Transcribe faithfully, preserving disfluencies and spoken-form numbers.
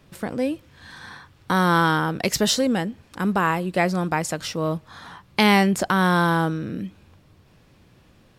differently, um, especially men. I'm bi. You guys know I'm bisexual. And um,